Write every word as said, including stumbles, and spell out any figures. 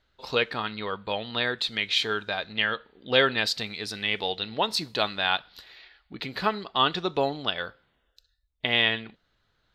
click on your bone layer to make sure that layer nesting is enabled. And once you've done that, we can come onto the bone layer, and